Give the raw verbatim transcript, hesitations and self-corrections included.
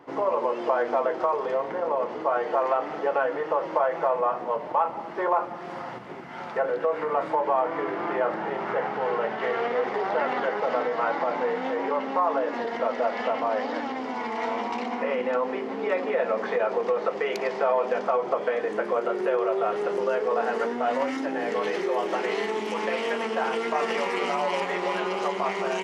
Kolmospaikalle Kalli on nelospaikalla ja näin vitospaikalla on Mattila. Ja nyt on kyllä kovaa kyytiä itse kullekin. Sitten välimäipäin ei, ei ole talennutta tässä vaiheessa. Ei, ne on pitkiä kierroksia, kun tuossa piikissä on ja taustapeilistä koetat seurata, että tuleeko lähemmäs tai loitteneeko niin tuolta, niin, mutta ei se mitään. Paljon kyllä ollut niin monessa topassa.